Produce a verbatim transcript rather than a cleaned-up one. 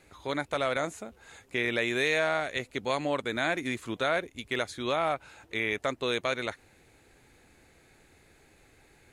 Jonas esta labranza, que la idea es que podamos ordenar y disfrutar y que la ciudad, eh, tanto de Padre Las